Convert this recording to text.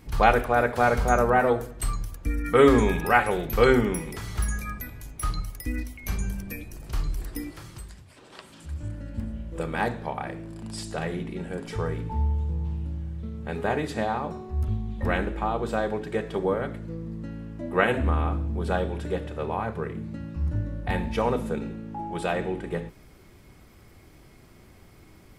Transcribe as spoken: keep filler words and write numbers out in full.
Clatter, clatter, clatter, clatter, rattle. Boom, rattle, boom. The magpie stayed in her tree. And that is how Grandpa was able to get to work, Grandma was able to get to the library, and Jonathan was able to get